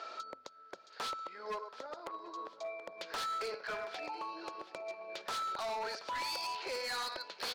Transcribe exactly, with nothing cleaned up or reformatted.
You were proud, incomplete, always free, chaos,